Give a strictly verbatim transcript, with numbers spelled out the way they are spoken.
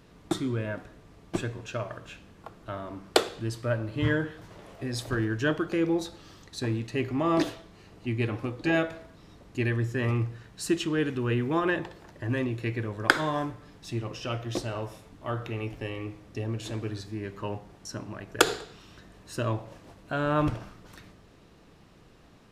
two amp trickle charge. Um, this button here is for your jumper cables. So you take them off, you get them hooked up, get everything situated the way you want it, and then you kick it over to on so you don't shock yourself, arc anything, damage somebody's vehicle, something like that. So um,